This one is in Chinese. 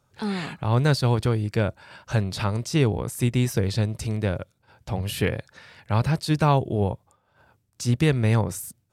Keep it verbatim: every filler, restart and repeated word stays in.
嗯，然后那时候就一个很常借我 C D 随身听的同学，然后他知道我即便没有